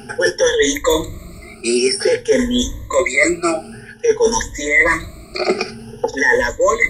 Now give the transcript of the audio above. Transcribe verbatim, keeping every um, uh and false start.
a Puerto Rico y hice que mi gobierno reconociera la labor